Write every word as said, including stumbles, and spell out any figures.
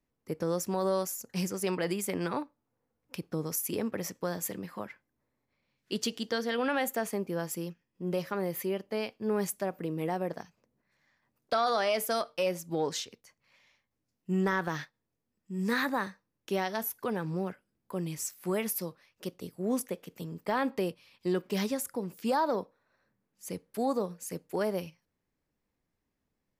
De todos modos, eso siempre dicen, ¿no? Que todo siempre se puede hacer mejor. Y chiquitos, si alguna vez te has sentido así, déjame decirte nuestra primera verdad. Todo eso es bullshit. Nada, nada que hagas con amor, con esfuerzo, que te guste, que te encante, en lo que hayas confiado, se pudo, se puede